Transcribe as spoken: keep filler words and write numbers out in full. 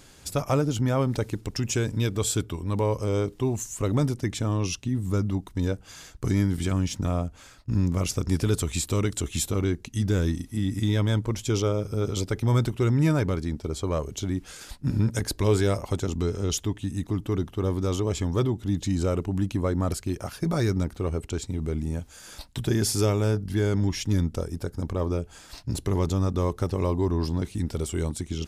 ale też miałem takie poczucie niedosytu, no bo e, tu fragmenty tej książki według mnie powinien wziąć na warsztat nie tyle co historyk, co historyk idei. I, i ja miałem poczucie, że, że takie momenty, które mnie najbardziej interesowały, czyli eksplozja chociażby sztuki i kultury, która wydarzyła się według Ricci za Republiki Weimarskiej, a chyba jednak trochę wcześniej w Berlinie, tutaj jest zaledwie muśnięta i tak naprawdę sprowadzona do katalogu różnych interesujących i